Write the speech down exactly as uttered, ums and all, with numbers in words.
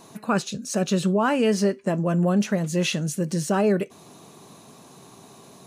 Questions such as, why is it that when one transitions, the desired